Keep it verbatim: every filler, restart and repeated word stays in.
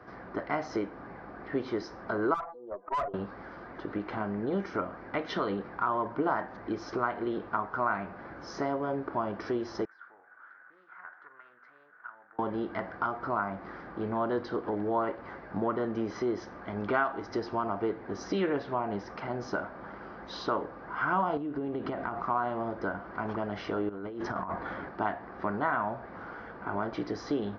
the acid which is a lot in your body to become neutral. Actually, our blood is slightly alkaline, seven point three six four. We have to maintain our body at alkaline in order to avoid modern disease, and gout is just one of it. The serious one is cancer. So how are you going to get alkaline water? I'm gonna show you later on, but for now I want you to see